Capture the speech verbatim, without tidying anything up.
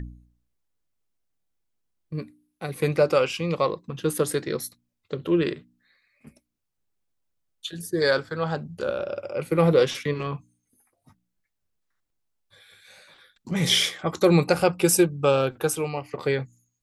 م- ألفين وتلاتة وعشرين غلط، مانشستر سيتي يا اسطى. انت بتقول ايه؟ تشيلسي ألفين وواحد، آه، ألفين وواحد وعشرين اه. ماشي. اكتر منتخب كسب آه، كأس الأمم الأفريقية.